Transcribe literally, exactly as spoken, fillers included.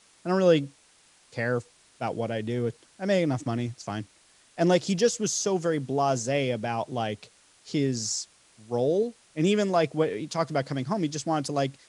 I don't really care about what I do. I make enough money. It's fine. And like, he just was so very blasé about like his role. And even like what he talked about coming home, he just wanted to like,